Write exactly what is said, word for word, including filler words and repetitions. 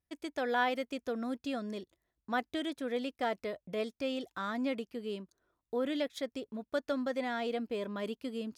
ആയിരത്തിതൊള്ളായിരത്തിതൊണ്ണൂറ്റിയൊന്നിൽ മറ്റൊരു ചുഴലിക്കാറ്റ് ഡെൽറ്റയിൽ ആഞ്ഞടിക്കുകയും ഒരുലക്ഷത്തിമുപ്പത്തൊമ്പതിനായിരം പേർ മരിക്കുകയും ചെയ്തു.